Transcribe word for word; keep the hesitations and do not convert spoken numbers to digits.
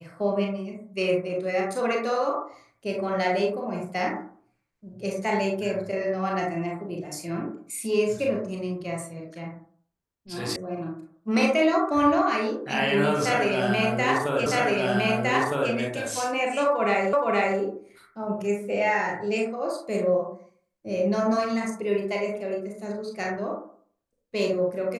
jóvenes de de tu edad, sobre todo que con la ley como está, esta ley que ustedes no van a tener jubilación, si es que lo tienen que hacer ya, Sí, ¿no? sí. Bueno, mételo, ponlo ahí en Ahí tu vamos lista a de la metas, lista de lista de la metas, lista de tienes que metas. ponerlo por ahí por ahí, aunque sea lejos, pero, eh, no no en las prioritarias que ahorita estás buscando, pero creo que